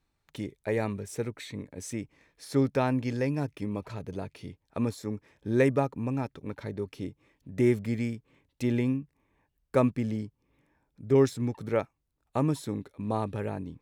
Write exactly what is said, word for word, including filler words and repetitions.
ꯀꯤ ꯑꯌꯥꯝꯕ ꯁꯔꯨꯛꯁꯤꯡ ꯑꯁꯤ ꯁꯨꯜꯇꯥꯟꯒꯤ ꯂꯩꯉꯥꯛꯀꯤ ꯃꯈꯥꯗ ꯂꯥꯛꯈꯤ ꯑꯃꯁꯨꯡ ꯂꯩꯕꯥꯛ ꯃꯉꯥ ꯊꯣꯛꯅ ꯈꯥꯏꯗꯣꯛꯈꯤ ꯗꯦꯚꯒꯤꯔꯤ, ꯇꯤꯂꯤꯡ, ꯀꯝꯄꯤꯂꯤ, ꯗꯣꯔꯁꯃꯨꯗ꯭ꯔ ꯑꯃꯁꯨꯡ ꯃꯥ ꯕꯔꯅꯤ꯫